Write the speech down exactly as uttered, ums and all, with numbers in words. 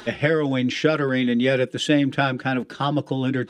harrowing, shuddering, and yet at the same time kind of comical entertainment.